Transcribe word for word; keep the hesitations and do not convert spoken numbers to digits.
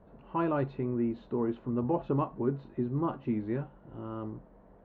highlighting these stories from the bottom upwards is much easier. Um,